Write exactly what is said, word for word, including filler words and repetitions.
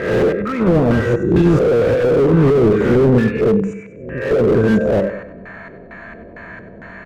Everyone sees their own way of doing things, so it himself.